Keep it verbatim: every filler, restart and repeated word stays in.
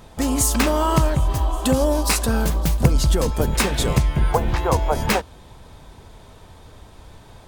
Be smart, don't start. Waste your potential. Waste your potential.